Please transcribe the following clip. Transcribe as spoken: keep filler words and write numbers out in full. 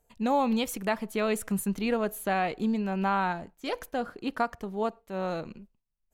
Но мне всегда хотелось сконцентрироваться именно на текстах и как-то вот